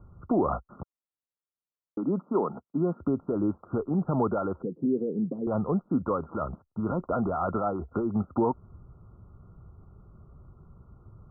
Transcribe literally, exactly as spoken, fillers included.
Spur. Edition, Ihr Spezialist für intermodale Verkehre in Bayern und Süddeutschland, direkt an der A drei Regensburg.